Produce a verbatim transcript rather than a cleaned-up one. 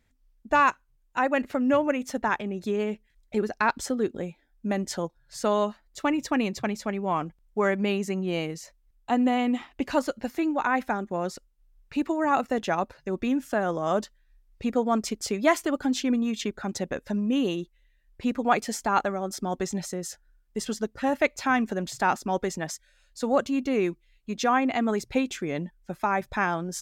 that I went from no money to that in a year. It was absolutely mental. So twenty twenty and twenty twenty-one were amazing years. And then, because the thing what I found was people were out of their job, they were being furloughed, people wanted to, yes, they were consuming YouTube content, but for me, people wanted to start their own small businesses. This was the perfect time for them to start a small business. So what do you do? You join Emily's Patreon for five pounds